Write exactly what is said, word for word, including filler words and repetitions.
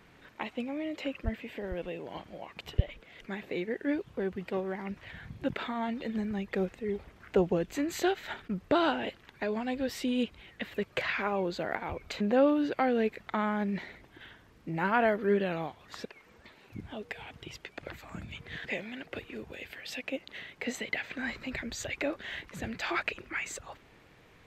I think I'm going to take Murphy for a really long walk today. My favorite route where we go around the pond and then like go through the woods and stuff. But I want to go see if the cows are out. And those are like on not our route at all. So, oh god, these people are following me. Okay, I'm going to put you away for a second because they definitely think I'm psycho because I'm talking to myself.